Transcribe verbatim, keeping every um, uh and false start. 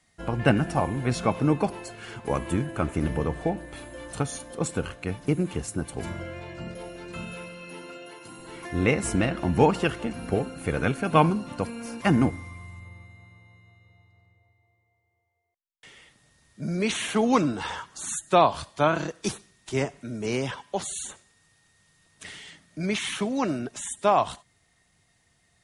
For denne talen vil skape noe godt, og at du kan finne både håp, trøst og styrke i den kristne tro. Les mer om vår kirke på philadelphia drammen punktum no. Misjon starter ikke med oss. Misjon starter